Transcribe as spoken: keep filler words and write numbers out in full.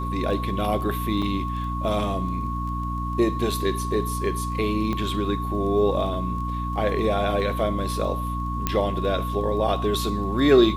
the iconography. Um, it just it's it's its age is really cool. Um, I yeah I, I find myself drawn to that floor a lot. There's some really